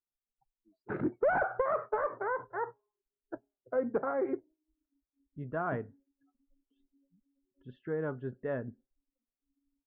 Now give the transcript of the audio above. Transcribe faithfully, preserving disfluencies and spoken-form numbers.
I died. You died. Just straight up just dead.